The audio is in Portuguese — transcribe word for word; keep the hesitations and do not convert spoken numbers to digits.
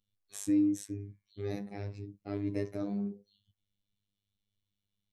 Sim, sim, verdade. A vida é tão